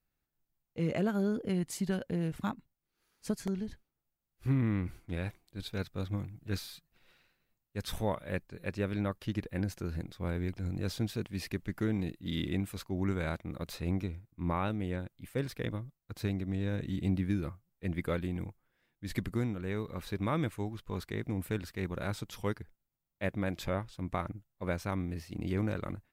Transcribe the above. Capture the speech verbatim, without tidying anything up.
øh, allerede øh, titter øh, frem så tidligt? Hmm, ja, det er et svært spørgsmål. Jeg, jeg tror, at, at jeg vil nok kigge et andet sted hen, tror jeg i virkeligheden. Jeg synes, at vi skal begynde i, inden for skoleverdenen at tænke meget mere i fællesskaber og tænke mere i individer, end vi gør lige nu. Vi skal begynde at lave og sætte meget mere fokus på at skabe nogle fællesskaber, der er så trygge, at man tør som barn at være sammen med sine jævnaldrende,